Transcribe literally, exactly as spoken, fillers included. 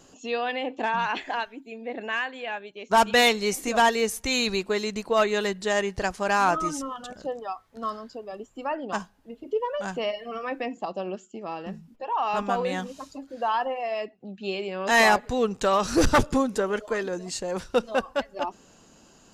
tra abiti invernali e abiti estivi. Vabbè, gli stivali estivi, quelli di cuoio leggeri traforati. No, no, non ce li ho. No, non ce li ho. Gli stivali no. Ah. Effettivamente eh. non ho mai pensato allo stivale. Però ho paura che mi faccia sudare i piedi, non lo so. Eh, appunto, appunto per quello dicevo. No, esatto.